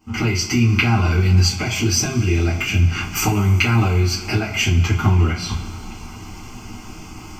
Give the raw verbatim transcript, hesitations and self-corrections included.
Placed Dean Gallo in the Special Assembly election following Gallo's election to Congress.